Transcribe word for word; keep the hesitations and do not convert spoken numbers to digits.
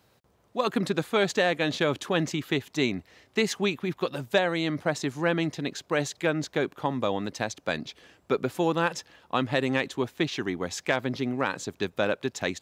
Welcome to the first airgun show of twenty fifteen. This week we've got the very impressive Remington Express Gunscope Combo on the test bench. But before that, I'm heading out to a fishery where scavenging rats have developed a taste